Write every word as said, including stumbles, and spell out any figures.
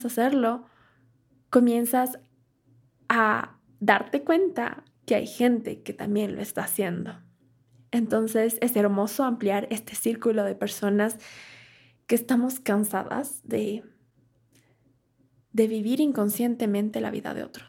a hacerlo, comienzas a darte cuenta que hay gente que también lo está haciendo. Entonces es hermoso ampliar este círculo de personas que estamos cansadas de, de vivir inconscientemente la vida de otros.